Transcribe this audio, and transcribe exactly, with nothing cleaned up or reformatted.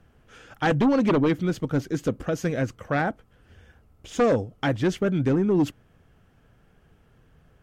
I do want to get away from this because it's depressing as crap. So, I just read in Daily News